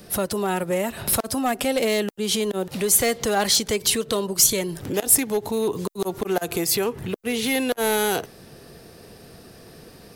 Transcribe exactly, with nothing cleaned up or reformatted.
Fatouma Harbert. Fatouma, quelle est l'origine de cette architecture tombouctienne? Merci beaucoup, Gogo, pour la question. L'origine... Euh